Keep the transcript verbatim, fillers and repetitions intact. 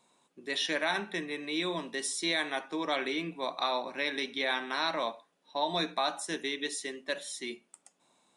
Deŝirante neniun de sia natura lingvo aŭ religianaro, homoj pace vivis inter si.